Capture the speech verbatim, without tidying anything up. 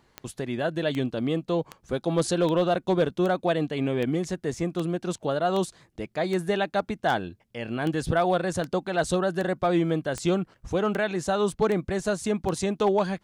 austeridad del ayuntamiento fue como se logró dar cobertura a cuarenta y nueve mil setecientos metros cuadrados de calles de la capital. Hernández Fragua resaltó que las obras de repavimentación fueron realizados por empresas cien por ciento oaxaqueñas.